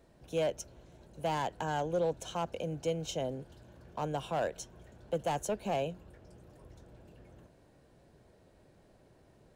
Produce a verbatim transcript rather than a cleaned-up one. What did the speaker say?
get that uh, little top indentation on the heart, but that's okay.